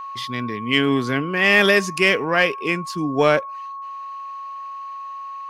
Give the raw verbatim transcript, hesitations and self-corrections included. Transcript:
in the news, and man, let's get right into what